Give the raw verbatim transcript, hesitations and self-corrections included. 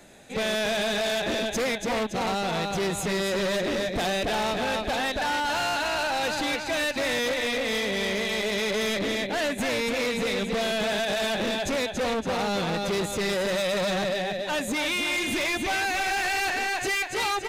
बच्चे को माँ जिसे तरह तलाश करे अजीज बच्चे को माँ जिसे अजीज बच्चे को